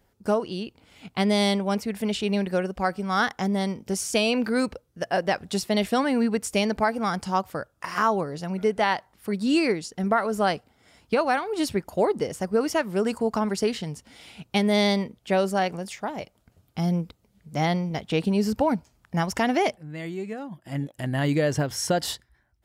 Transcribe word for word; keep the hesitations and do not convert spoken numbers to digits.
go eat. And then once we would finish eating, we would go to the parking lot. And then the same group th- uh, that just finished filming, we would stay in the parking lot and talk for hours. And we did that for years. And Bart was like, yo, why don't we just record this? Like, we always have really cool conversations. And then Joe's like, let's try it. And then Jake and News was born. And that was kind of it. And there you go. And and now you guys have such